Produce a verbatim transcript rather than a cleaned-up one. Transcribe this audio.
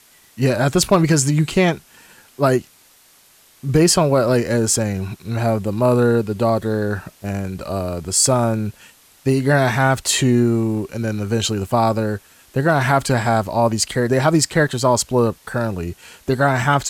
Yeah, at this point, because you can't, like, based on what, like, Ed is saying, you have the mother, the daughter, and uh, the son. They're going to have to, and then eventually the father, they're going to have to have all these characters. They have these characters all split up currently. They're going to have